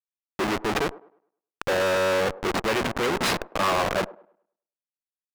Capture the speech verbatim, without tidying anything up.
uh, it's ready to print. Uh,